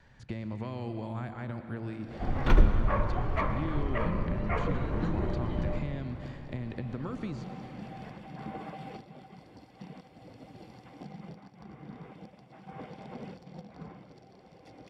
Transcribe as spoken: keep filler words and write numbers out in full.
this game of, oh, well, I, I don't really want to talk to you, and, and she don't really want to talk to him, and, and the Murphys...